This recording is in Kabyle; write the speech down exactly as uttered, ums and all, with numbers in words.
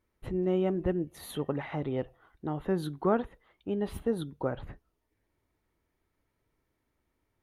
Tenna-am-d ad am-d-tesseww leḥrir neɣ tazewwart? Ini-as tazewwart.